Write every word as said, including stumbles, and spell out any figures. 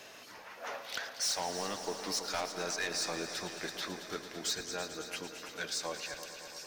سامان قدوس قبل از ارسال توپ به توپ به بوسه زد و توپ ارسال کرد.